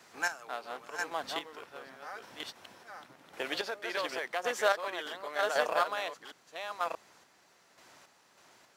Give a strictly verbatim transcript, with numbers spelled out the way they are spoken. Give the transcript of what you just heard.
Nada, güey. Ah, son puros machitos. El bicho se tira, o sea, casi se da con el con la rama esa. Se llama